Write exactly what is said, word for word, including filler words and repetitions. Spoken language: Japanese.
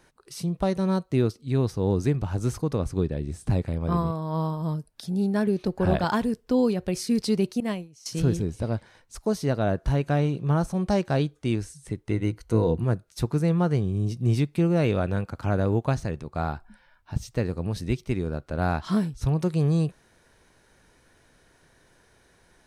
心配だなっていう要素を全部外すことがすごい大事です。大会までに。あ気になるところがあると、はい、やっぱり集中できないし。そうですそうです。だから少しだから大会マラソン大会っていう設定でいくと、まあ、直前までににじゅっキロぐらいはなんか体を動かしたりとか走ったりとかもしできてるようだったら、はい、その時に